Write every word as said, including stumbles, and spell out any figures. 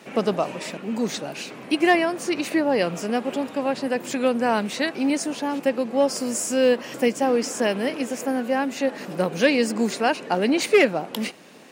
Podobało się. Guślarz. I grający, i śpiewający. Na początku właśnie tak przyglądałam się i nie słyszałam tego głosu z tej całej sceny i zastanawiałam się, dobrze, jest guślarz, ale nie śpiewa.